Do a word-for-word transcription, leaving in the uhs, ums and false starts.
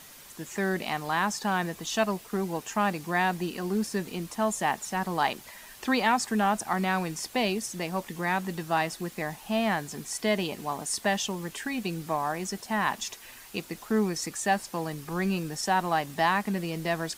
It's the third and last time that the shuttle crew will try to grab the elusive Intelsat satellite. Three astronauts are now in space. They hope to grab the device with their hands and steady it while a special retrieving bar is attached. If the crew is successful in bringing the satellite back into the Endeavour's